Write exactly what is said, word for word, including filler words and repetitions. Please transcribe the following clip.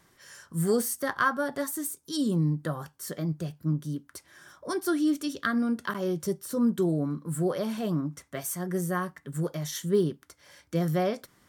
wusste aber, dass es ihn dort zu entdecken gibt, und so hielt ich an und eilte zum Dom, wo er hängt, besser gesagt, wo er schwebt, der Welt